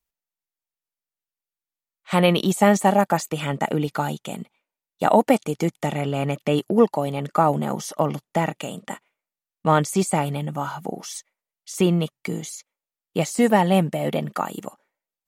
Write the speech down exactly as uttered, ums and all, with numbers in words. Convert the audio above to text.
Hänen isänsä rakasti häntä yli kaiken ja opetti tyttärelleen, ettei ulkoinen kauneus ollut tärkeintä, vaan sisäinen vahvuus, sinnikkyys ja syvä lempeyden kaivo,